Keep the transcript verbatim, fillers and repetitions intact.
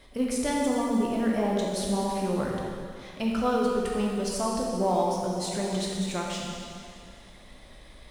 It extends along the inner edge of a small fjord, enclosed between basaltic walls of the strangest construction.